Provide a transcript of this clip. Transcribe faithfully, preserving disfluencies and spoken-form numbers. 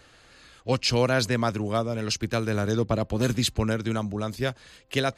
Ocho horas de madrugada en el hospital de Laredo para poder disponer de una ambulancia que la